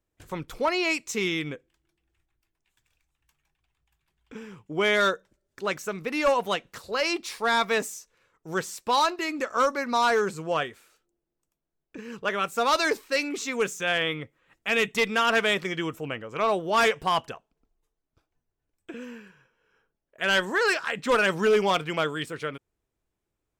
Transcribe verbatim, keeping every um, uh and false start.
from twenty eighteen where, like, some video of, like, Clay Travis responding to Urban Meyer's wife. Like, about some other thing she was saying, and it did not have anything to do with flamingos. I don't know why it popped up. And I really, I, Jordan, I really wanted to do my research on this.